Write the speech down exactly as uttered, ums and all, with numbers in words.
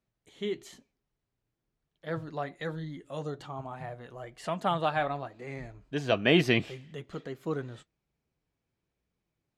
hits every like every other time I have it. Like sometimes I have it, I'm like, damn, this is amazing. They, they put their foot in this.